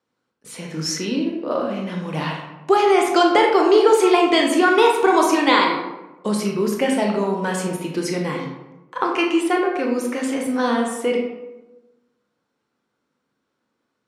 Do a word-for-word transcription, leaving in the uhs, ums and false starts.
¿Seducir o enamorar? Puedes contar conmigo si la intención es promocional. O si buscas algo más institucional. Aunque quizá lo que buscas es más ser